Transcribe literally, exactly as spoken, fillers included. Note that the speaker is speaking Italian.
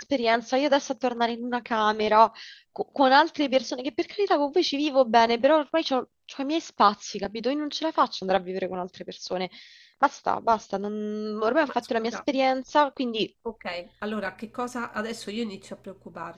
esperienza, io adesso a tornare in una camera co- con altre persone, che per carità con voi ci vivo bene, però ormai c'ho, c'ho i miei spazi, capito? Io non ce la faccio andare a vivere con altre persone. Basta, basta, non- ormai ho Ma fatto la mia scusa, esperienza, quindi ok, allora che cosa adesso io inizio a preoccuparmi?